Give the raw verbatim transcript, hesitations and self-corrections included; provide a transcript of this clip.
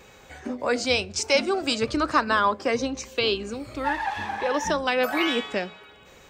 Ô, gente, teve um vídeo aqui no canal que a gente fez um tour pelo celular da Bonita.